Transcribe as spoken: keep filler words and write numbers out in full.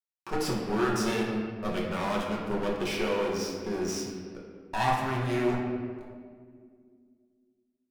put some words in of acknowledgement for what the show is, is offering you.